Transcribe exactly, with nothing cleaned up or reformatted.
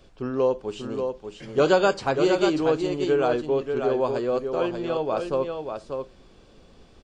둘러보시니, 둘러보시니 여자가 자기에게 여자가 이루어진 일을 알고 두려워하여 떨며 와서, 와서